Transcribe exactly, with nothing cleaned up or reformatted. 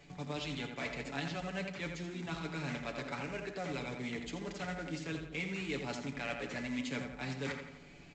Բաժին եւ պայթեց այն ժամանակ, երբ ջուրի նախագահը նպատակահարմար գտավ լավագույն երգչու մրցանակը կիսել Էմի եւ Հասմիկ Կարապետյանի միջև։ Այս դեպքում